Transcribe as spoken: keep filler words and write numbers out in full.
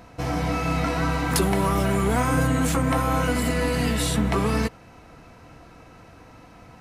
Don't wanna run from all of this.